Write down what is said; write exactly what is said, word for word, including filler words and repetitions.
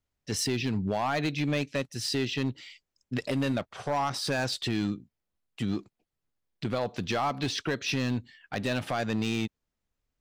decision? Why did you make that decision? And then the process to to develop the job description, identify the need,